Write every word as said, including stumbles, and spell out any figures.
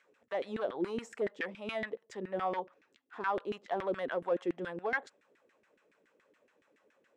that you at least get your hand to know how each element of what you're doing works.